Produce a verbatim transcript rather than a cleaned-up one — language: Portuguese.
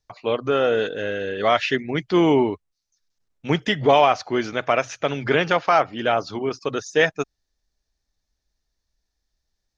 A Flórida, é, eu achei muito, muito igual às coisas, né? Parece que está num grande Alphaville, as ruas todas certas.